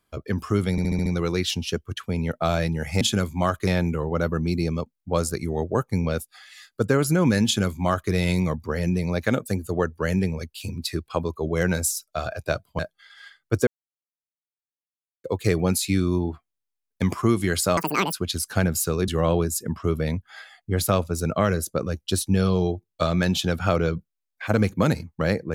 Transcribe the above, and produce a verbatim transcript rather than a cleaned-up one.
improving the relationship between your eye and your hand of marketing or whatever medium it was that you were working with. But there was no mention of marketing or branding. Like, I don't think the word branding like came to public awareness uh, at that point. But there, okay, once you improve yourself as an artist, which is kind of silly, you're always improving yourself as an artist, but like just no uh, mention of how to how to make money, right? Like